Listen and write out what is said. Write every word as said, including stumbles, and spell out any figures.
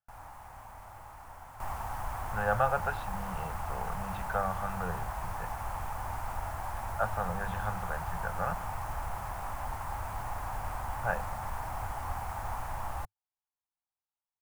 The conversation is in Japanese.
山形市に、えー、とにじかんはんぐらいで着いて、朝のよじはんとかに着いたかな。はい。